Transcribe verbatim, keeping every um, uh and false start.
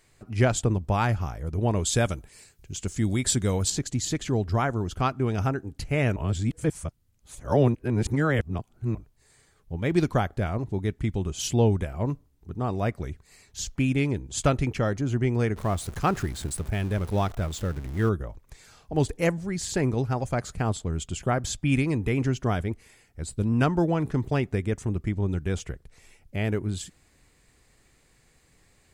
just on the Buy-High, or the one oh seven. Just a few weeks ago, a sixty-six-year-old driver was caught doing one hundred ten on Z FIFA. Thrown in this near. Well, maybe the crackdown will get people to slow down, but not likely. Speeding and stunting charges are being laid across the country since the pandemic lockdown started a year ago. Almost every single Halifax councillor has described speeding and dangerous driving as the number one complaint they get from the people in their district. And it was